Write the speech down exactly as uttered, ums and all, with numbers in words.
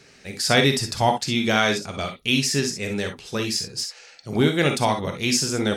Excited to talk to you guys about aces and their places. And we're going to talk about aces and their